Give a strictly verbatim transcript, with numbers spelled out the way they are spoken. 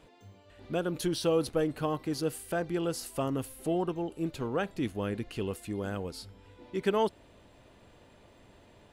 Madame Tussauds Bangkok is a fabulous, fun, affordable, interactive way to kill a few hours. You can also